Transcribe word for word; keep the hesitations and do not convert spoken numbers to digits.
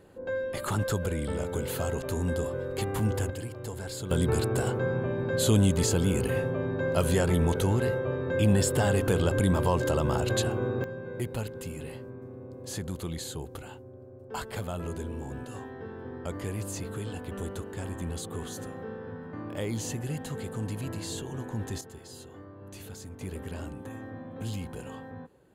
E quanto brilla quel faro tondo che punta dritto verso la libertà. Sogni di salire, avviare il motore, innestare per la prima volta la marcia e partire, seduto lì sopra, a cavallo del mondo. Accarezzi quella che puoi toccare di nascosto. È il segreto che condividi solo con te stesso. Ti fa sentire grande, libero.